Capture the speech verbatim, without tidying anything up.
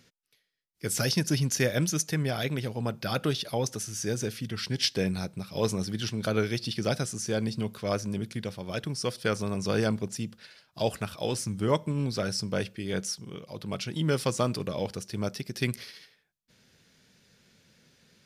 Jetzt zeichnet sich ein C R M-System ja eigentlich auch immer dadurch aus, dass es sehr, sehr viele Schnittstellen hat nach außen. Also wie du schon gerade richtig gesagt hast, ist es ja nicht nur quasi eine Mitgliederverwaltungssoftware, sondern soll ja im Prinzip auch nach außen wirken, sei es zum Beispiel jetzt automatischer E-Mail-Versand oder auch das Thema Ticketing.